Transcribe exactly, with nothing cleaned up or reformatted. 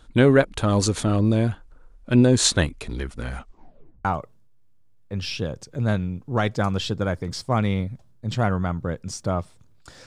No reptiles are found there, and no snake can live there. Out and shit, and then write down the shit that I think's funny and try and remember it and stuff.